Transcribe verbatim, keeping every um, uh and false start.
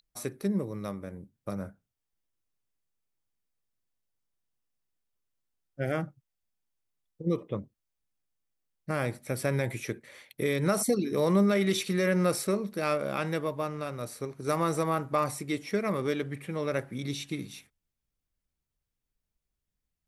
Bahsettin mi bundan ben bana? Aha, unuttum. Ha, ta- senden küçük. Ee, nasıl? Onunla ilişkilerin nasıl? Ya, anne babanla nasıl? Zaman zaman bahsi geçiyor ama böyle bütün olarak bir ilişki.